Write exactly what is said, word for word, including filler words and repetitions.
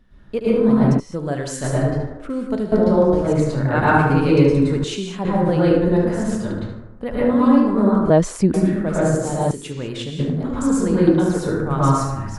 In light, the letter said, proved but a dull cloister after the age to which she had of late been accustomed, but it might not less suit her present sad situation and possibly uncertain prospects.